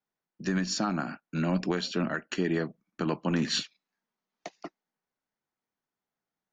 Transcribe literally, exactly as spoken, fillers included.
De Messana, northwestern Arcadia, Peloponnese.